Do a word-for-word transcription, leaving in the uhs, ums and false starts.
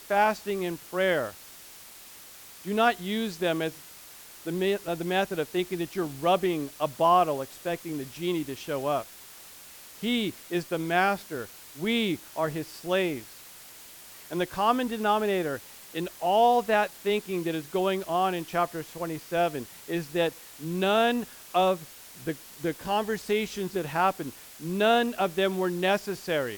fasting and prayer. Do not use them as the, me- uh, the method of thinking that you're rubbing a bottle expecting the genie to show up. He is the master. We are his slaves. And the common denominator in all that thinking that is going on in chapter twenty-seven is that none of the, the conversations that happened, none of them were necessary.